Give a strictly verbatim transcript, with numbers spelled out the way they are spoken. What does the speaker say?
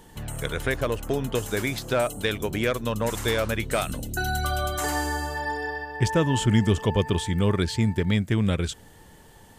que refleja los puntos de vista del gobierno norteamericano. Estados Unidos copatrocinó recientemente una resolución